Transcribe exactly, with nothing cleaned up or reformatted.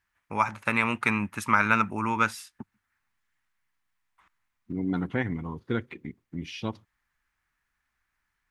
وواحدة تانية ممكن تسمع اللي انا بقوله بس. ما انا فاهم، انا قلت لك مش شرط.